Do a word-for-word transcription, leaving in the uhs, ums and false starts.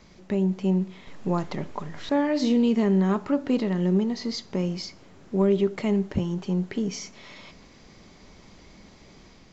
painting watercolors. First, you need an appropriate and luminous space where you can paint in peace.